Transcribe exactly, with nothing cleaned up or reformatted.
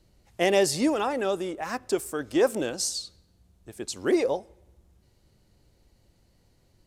And as you and I know, the act of forgiveness, if it's real,